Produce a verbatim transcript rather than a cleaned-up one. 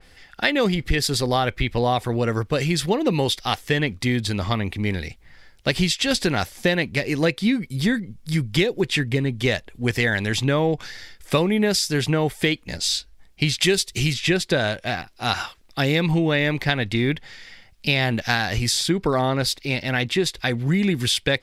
I know he pisses a lot of people off or whatever, but he's one of the most authentic dudes in the hunting community. Like, he's just an authentic guy. Like, you you're you get what you're going to get with Aaron. There's no phoniness. There's no fakeness. He's just he's just a, a, a I am who I am kind of dude. And uh, he's super honest. And, and I just, I really respect